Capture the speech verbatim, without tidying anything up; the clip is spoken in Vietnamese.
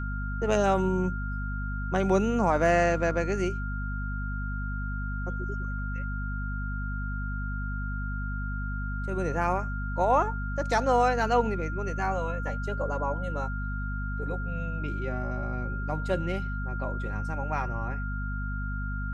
Thế bây giờ ừm, mày muốn hỏi về về về cái gì? Tao tự dưng hỏi cậu thế. Chơi môn thể thao á? Có, chắc chắn rồi, đàn ông thì phải môn thể thao rồi. Rảnh trước cậu đá bóng nhưng mà từ lúc bị ờ, đau chân ấy là cậu chuyển hẳn sang bóng bàn rồi.